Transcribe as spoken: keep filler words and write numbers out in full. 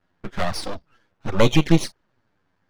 Newcastle allegedly